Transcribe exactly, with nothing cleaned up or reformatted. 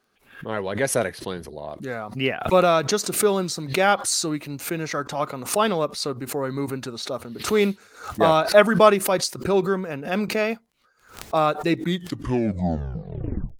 All right, well, I guess that explains a lot. Yeah. Yeah. But uh, just to fill in some gaps so we can finish our talk on the final episode before we move into the stuff in between, yeah. uh, everybody fights the Pilgrim and M K. Uh, they beat the Pilgrim.